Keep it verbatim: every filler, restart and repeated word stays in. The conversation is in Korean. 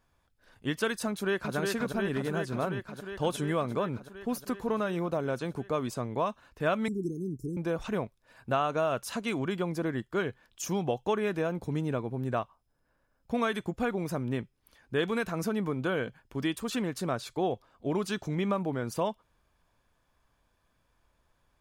일자리 창출이 가장 시급한 일이긴 하지만 더 중요한 건 포스트 코로나 이후 달라진 국가 위상과 대한민국이라는 브랜드의 활용, 나아가 차기 우리 경제를 이끌 주 먹거리에 대한 고민이라고 봅니다. 콩아이디 구팔공삼 님, 네 분의 당선인분들 부디 초심 잃지 마시고 오로지 국민만 보면서